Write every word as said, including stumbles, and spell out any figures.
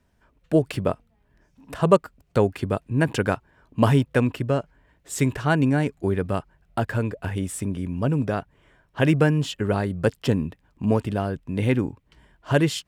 ꯄꯣꯛꯈꯤꯕ, ꯊꯕꯛ ꯇꯧꯈꯤꯕ ꯅꯠꯇ꯭ꯔꯒ ꯃꯍꯩ ꯇꯝꯈꯤꯕ ꯁꯤꯡꯊꯥꯅꯤꯡꯉꯥꯏ ꯑꯣꯏꯔꯕ ꯑꯈꯪ ꯑꯍꯩꯁꯤꯡꯒꯤ ꯃꯅꯨꯡꯗ ꯍꯔꯤꯕꯟꯁ ꯔꯥꯏ ꯕच्ꯆꯟ, ꯃꯣꯇꯤꯂꯥꯜ ꯅꯦꯍꯔꯨ, ꯍꯔꯤꯁ